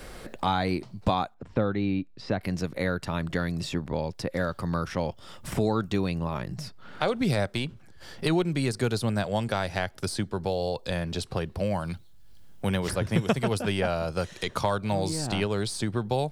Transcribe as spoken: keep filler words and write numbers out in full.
I bought thirty seconds of airtime during the Super Bowl to air a commercial for doing lines. I would be happy. It wouldn't be as good as when that one guy hacked the Super Bowl and just played porn. When it was like, I think it was the uh, the Cardinals yeah. Steelers Super Bowl.